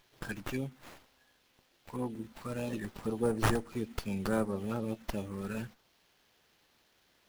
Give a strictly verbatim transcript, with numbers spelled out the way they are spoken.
akaryo ko gukora ibikorwa byo kwitunga, baba batahura